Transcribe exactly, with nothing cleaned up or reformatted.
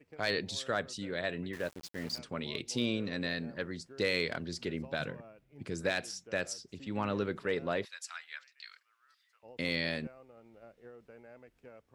I described to you, I had a near-death experience in twenty eighteen, and then every day I'm just getting better, because that's that's if you want to live a great life, that's how you have to do it. And